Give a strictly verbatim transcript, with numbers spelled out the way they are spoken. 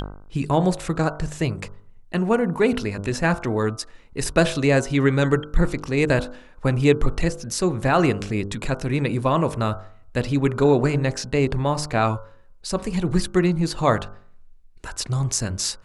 He almost forgot to think, and wondered greatly at this afterwards, especially as he remembered perfectly that when he had protested so valiantly to Katerina Ivanovna that he would go away next day to Moscow, something had whispered in his heart, "That's nonsense.